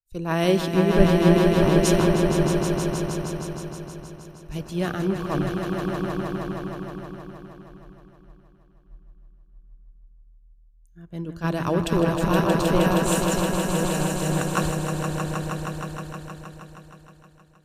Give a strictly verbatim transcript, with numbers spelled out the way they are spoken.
vielleicht über die Lippen ausatmen, bei dir ankommen. Wenn du gerade Auto oder Fahrrad fährst oder deine